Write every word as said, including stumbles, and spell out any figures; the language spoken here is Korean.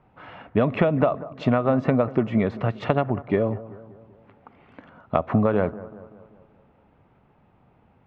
명쾌한 답, 지나간 생각들 중에서 다시 찾아볼게요. 아, 분갈이 할